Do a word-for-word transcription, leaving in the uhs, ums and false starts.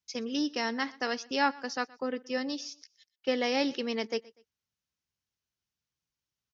See liige on nähtavasti eakas akordionist, kelle jälgimine tek-